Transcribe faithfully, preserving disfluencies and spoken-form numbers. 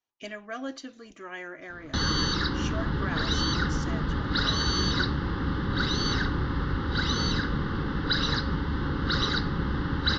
In a relatively drier area, short grass and sedge are grown.